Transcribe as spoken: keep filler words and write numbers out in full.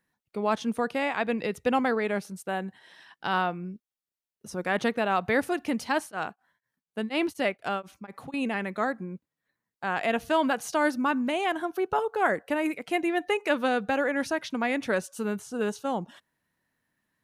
You can watch in four K. I've been, it's been on my radar since then. Um, so I gotta check that out. Barefoot Contessa, the namesake of my queen, Ina Garten, uh, and a film that stars my man, Humphrey Bogart. Can I, I can't even think of a better intersection of my interests than this, this film.